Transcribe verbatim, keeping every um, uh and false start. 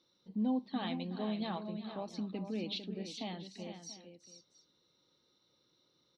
No time in going out and crossing the bridge to the sand-pits.